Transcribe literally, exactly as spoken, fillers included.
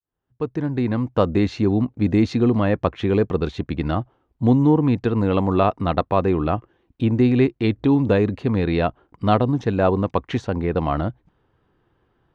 മുപ്പത്തിരണ്ട് ഇനം തദ്ദേശീയവും വിദേശികളുമായ പക്ഷികളെ പ്രദർശിപ്പിക്കുന്ന മുന്നൂറ് മീറ്റർ നീളമുള്ള നടപ്പാതയുള്ള ഇന്ത്യയിലെ ഏറ്റവും ദൈർഘ്യമേറിയ നടന്നു ചെല്ലാവുന്ന പക്ഷിസങ്കേതമാണ്